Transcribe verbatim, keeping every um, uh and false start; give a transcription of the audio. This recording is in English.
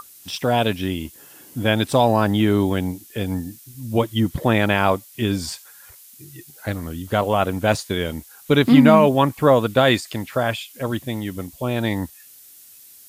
strategy, then it's all on you, and, and what you plan out is, I don't know, you've got a lot invested in. But if you mm-hmm. know one throw of the dice can trash everything you've been planning,